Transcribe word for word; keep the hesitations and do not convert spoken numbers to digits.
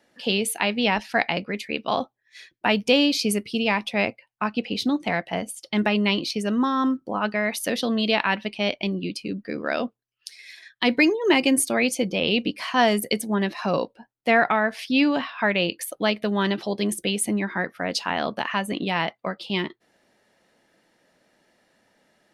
case I V F for egg retrieval. By day, she's a pediatric occupational therapist, and by night, she's a mom, blogger, social media advocate, and YouTube guru. I bring you Megan's story today because it's one of hope. There are few heartaches like the one of holding space in your heart for a child that hasn't yet or can't